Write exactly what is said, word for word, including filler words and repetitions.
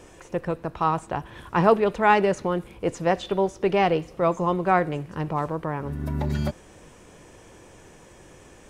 to cook the pasta. I hope you'll try this one. It's vegetable spaghetti. For Oklahoma Gardening, I'm Barbara Brown.